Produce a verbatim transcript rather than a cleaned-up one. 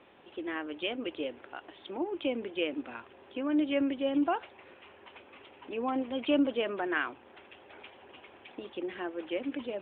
You can have a Jamba Jamba, a small Jamba Jamba. Do you want a Jamba Jamba? You want a Jamba Jamba now? You can have a Jamba Jamba.